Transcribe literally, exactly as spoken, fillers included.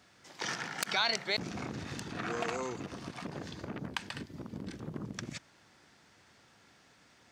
Got it, bitch. Whoa.